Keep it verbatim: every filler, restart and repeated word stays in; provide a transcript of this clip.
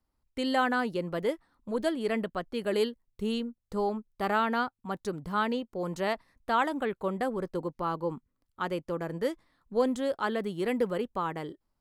தில்லானா என்பது முதல் இரண்டு பத்திகளில் தீம், தோம், தரானா மற்றும் தானி போன்ற தாளங்கள் கொண்ட ஒரு தொகுப்பாகும், அதைத் தொடர்ந்து ஒன்று அல்லது இரண்டு வரி பாடல்.